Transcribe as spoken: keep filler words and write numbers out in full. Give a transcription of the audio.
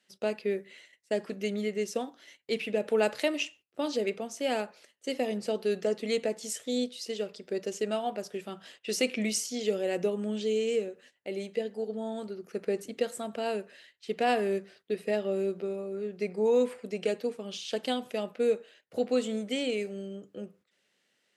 pense pas que ça coûte des milliers, des cents et puis, bah, pour l'aprèm, je pense j'avais pensé à, tu sais, faire une sorte de d'atelier pâtisserie, tu sais, genre qui peut être assez marrant parce que, enfin, je sais que Lucie, genre, elle adore manger, heu, elle est hyper gourmande, donc ça peut être hyper sympa, heu, je sais pas, heu, de faire, heu, bah, heu, des gaufres ou des gâteaux, enfin, chacun fait un peu propose une idée et on on